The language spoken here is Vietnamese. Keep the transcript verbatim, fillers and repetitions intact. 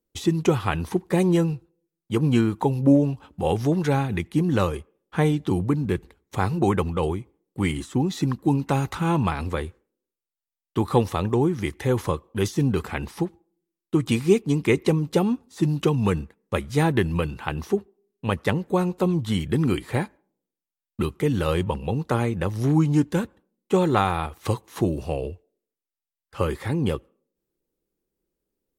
sinh cho hạnh phúc cá nhân, giống như con buôn bỏ vốn ra để kiếm lời, hay tù binh địch phản bội đồng đội, quỳ xuống xin quân ta tha mạng vậy. Tôi không phản đối việc theo Phật để xin được hạnh phúc. Tôi chỉ ghét những kẻ chăm chăm xin cho mình và gia đình mình hạnh phúc mà chẳng quan tâm gì đến người khác. Được cái lợi bằng móng tay đã vui như Tết, cho là Phật phù hộ. Thời Kháng Nhật.